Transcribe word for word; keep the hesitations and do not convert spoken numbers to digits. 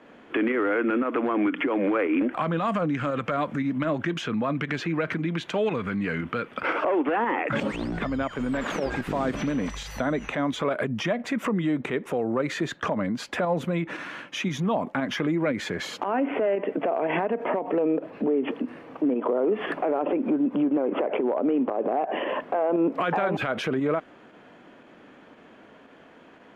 De Niro, and another one with John Wayne. I mean, I've only heard about the Mel Gibson one because he reckoned he was taller than you, but... Oh, that! Coming up in the next forty-five minutes, Thanet councillor ejected from UKIP for racist comments tells me she's not actually racist. I said that I had a problem with Negroes, and I think you, you know exactly what I mean by that. Um, I don't, and- actually. You'll have-